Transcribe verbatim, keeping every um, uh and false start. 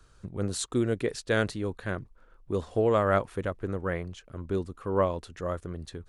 When the schooner gets down to your camp, we'll haul our outfit up in the range and build a corral to drive them into.